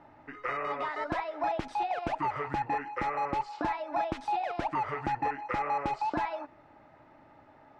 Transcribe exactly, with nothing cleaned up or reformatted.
I got a lightweight chick. The heavyweight ass. Lightweight chick. The heavyweight ass. Light